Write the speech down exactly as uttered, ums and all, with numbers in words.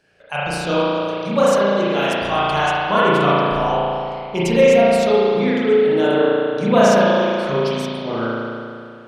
episode of the U S Emily Guys podcast. My name is Doctor Paul. In today's episode, we are doing another U S Emily Coaches Corner.